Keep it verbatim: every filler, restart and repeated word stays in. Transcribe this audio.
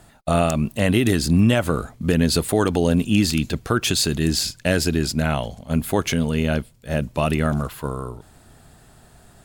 Um, and it has never been as affordable and easy to purchase it as, as it is now. Unfortunately, I've had body armor for